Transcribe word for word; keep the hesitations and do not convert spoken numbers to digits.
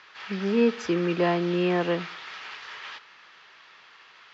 дети миллионеры